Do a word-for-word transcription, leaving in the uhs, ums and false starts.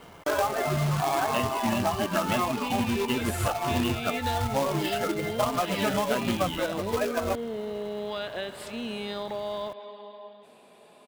وأسيرا